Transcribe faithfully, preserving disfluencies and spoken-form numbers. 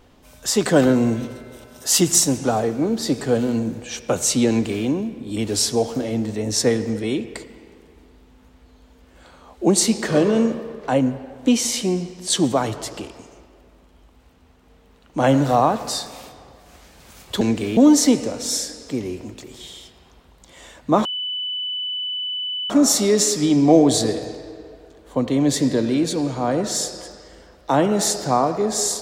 Sie können sitzen bleiben, Sie können spazieren gehen, jedes Wochenende denselben Weg. Und Sie können ein bisschen zu weit gehen. Mein Rat, tun Sie das gelegentlich. Machen Sie es wie Mose, von dem es in der Lesung heißt, eines Tages